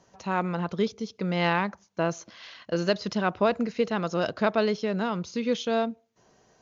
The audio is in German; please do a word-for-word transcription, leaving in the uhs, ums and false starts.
haben, man hat richtig gemerkt, dass also selbst für Therapeuten gefehlt haben, also körperliche, ne, und psychische